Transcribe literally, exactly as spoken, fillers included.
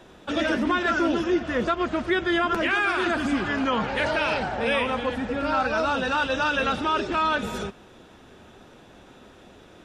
¡Contra su madre tú! ¡Estamos sufriendo y llevamos ya! ¡Ya estoy sufriendo! ¡Ya está! Venga, una posición larga, dale, dale, dale, las marcas.